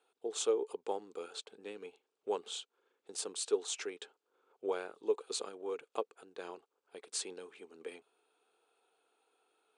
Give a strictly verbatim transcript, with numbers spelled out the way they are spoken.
Also, a bomb burst near me, once, in some still street, where, look as I would up and down, I could see no human being.